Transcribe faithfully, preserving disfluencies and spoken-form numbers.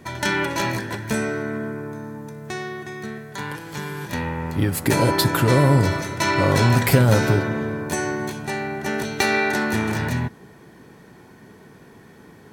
You've got to crawl on the carpet.